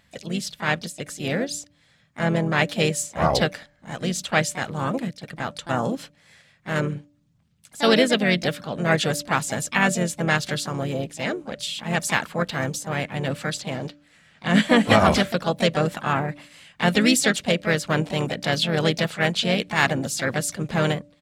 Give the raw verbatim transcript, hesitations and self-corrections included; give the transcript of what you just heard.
at least five to six years. Um, in my case, wow. it took at least twice that long. It took about twelve. Um, so it is a very difficult and arduous process, as is the Master Sommelier exam, which I have sat four times, so I, I know firsthand uh, wow. how difficult they both are. Uh, the research paper is one thing that does really differentiate that and the service component.